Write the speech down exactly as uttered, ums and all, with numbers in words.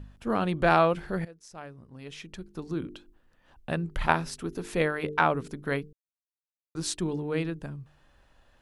Dorani bowed her head silently as she took the lute, and passed with the fairy out of the great. The stool awaited them.